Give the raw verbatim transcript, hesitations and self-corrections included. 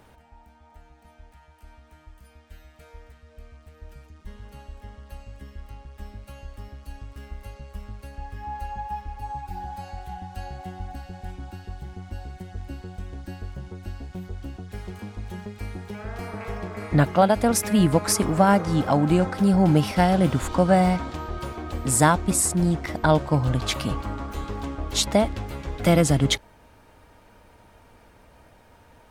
Nakladatelství Voxy uvádí audioknihu Michaely Dufkové Zápisník alkoholičky. Čte Tereza Dučka.